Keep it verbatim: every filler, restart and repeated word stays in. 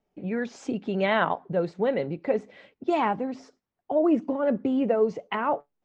you're seeking out those women, because yeah, there's always going to be those outliers.